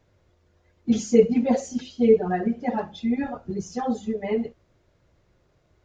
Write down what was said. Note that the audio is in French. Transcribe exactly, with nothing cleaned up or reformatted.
Il s'est diversifié dans la littérature, les sciences humaines